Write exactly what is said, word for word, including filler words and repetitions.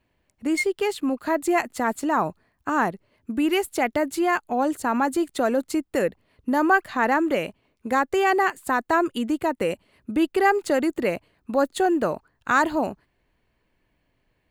ᱨᱤᱥᱤᱠᱮᱥ ᱢᱩᱠᱷᱟᱨᱡᱤᱭᱟᱜ ᱪᱟᱪᱞᱟᱣ ᱟᱨ ᱵᱤᱨᱮᱥ ᱪᱮᱴᱟᱨᱡᱤᱭᱟᱜ ᱚᱞ ᱥᱟᱢᱟᱡᱤᱠ ᱪᱚᱞᱚᱛ ᱪᱤᱛᱟᱹᱨ 'ᱱᱚᱢᱚᱠ ᱦᱟᱨᱟᱢ' ᱨᱮ ᱜᱟᱛᱮ ᱟᱱᱟᱜ ᱥᱟᱛᱟᱢ ᱤᱫᱤ ᱠᱟᱛᱮ ᱵᱤᱠᱨᱚᱢ ᱪᱚᱨᱤᱛ ᱨᱮ ᱵᱚᱪᱪᱚᱱ ᱫᱚ ᱟᱨᱦᱚᱸ